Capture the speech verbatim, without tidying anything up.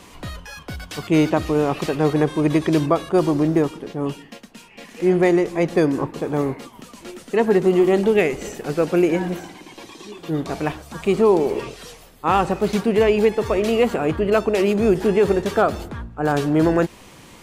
Okey, tak apa. Aku tak tahu kenapa dia kena bug ke apa benda, aku tak tahu. Invalid item, aku tak tahu. Kenapa dia tunjuk macam tu guys? Agak pelik ya. Hmm, tak apalah. Okey, so ah, sampai situ je lah event top up ini guys. Ah, itu je lah aku nak review. Itu je aku nak cakap. Alah, memang